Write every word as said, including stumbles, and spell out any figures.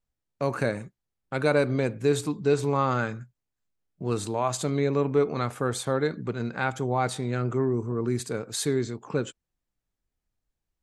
Okay, I gotta admit, this this line was lost on me a little bit when I first heard it, but then after watching Young Guru, who released a, a series of clips